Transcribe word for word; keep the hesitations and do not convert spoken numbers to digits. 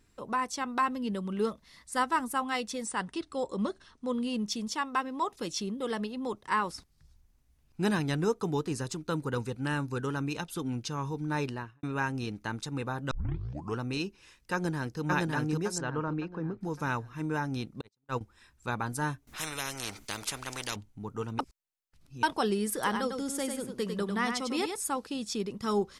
ba trăm ba mươi nghìn đồng một lượng. Giá vàng giao ngay trên sàn Kitco ở mức một nghìn chín trăm ba mươi mốt phẩy chín đô la Mỹ một ounce. Ngân hàng Nhà nước công bố tỷ giá trung tâm của đồng Việt Nam với đô la Mỹ áp dụng cho hôm nay là hai mươi ba nghìn tám trăm mười ba đồng một đô la Mỹ. Các ngân hàng thương mại đang niêm yết giá đô la Mỹ quanh mức mua vào hai mươi ba nghìn bảy trăm đồng và bán ra hai mươi ba nghìn tám trăm năm mươi đồng một đô la Mỹ. Ban quản lý dự án đầu tư xây dựng tỉnh Đồng Nai cho biết sau khi chỉ định thầu,